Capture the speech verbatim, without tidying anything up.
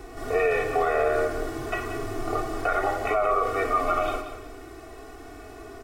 Eh, pues, pues tenemos claro los días donde nos